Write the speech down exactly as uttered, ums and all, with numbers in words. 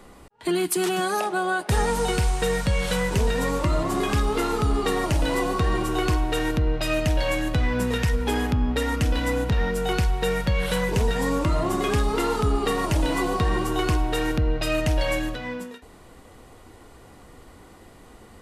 Летели облака.